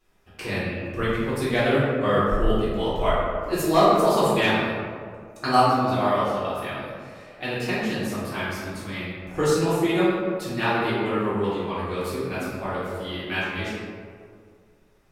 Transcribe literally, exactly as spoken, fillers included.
can bring people together or pull people apart. It's love, it's also family. A lot of times are also about family. And the tension sometimes between personal freedom to navigate whatever world you want to go to, and that's a part of the imagination.